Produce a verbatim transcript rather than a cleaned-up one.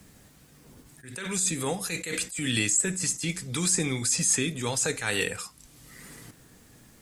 Le tableau suivant récapitule les statistiques d'Ousseynou Cissé durant sa carrière.